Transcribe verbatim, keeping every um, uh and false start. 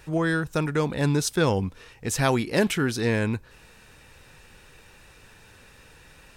Warrior, Thunderdome, and this film is how he enters in